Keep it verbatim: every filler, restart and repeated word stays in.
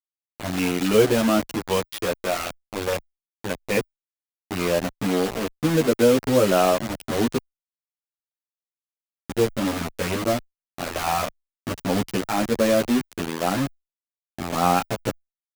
אני לא יודע מה התשובות שאתה הולך לתת, כי אנחנו רוצים לדבר פה על המשמעות שאנחנו נמצאים בה, על המשמעות של אגה ביהדות, של איראן, מה התפקיד